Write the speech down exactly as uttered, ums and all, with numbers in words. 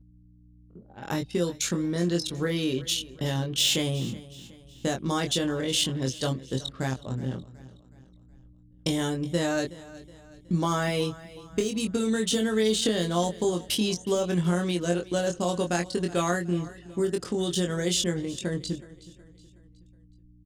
I feel tremendous rage and shame that my generation has dumped this crap on them. And that my baby boomer generation, all full of peace, love, and harmony, let, let us all go back to the garden. We're the cool generation, everything turned to